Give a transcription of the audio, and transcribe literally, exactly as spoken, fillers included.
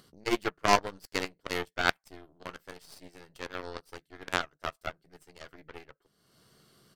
major problems getting players back to want to finish the season in general. It's like you're going to have a tough time convincing everybody to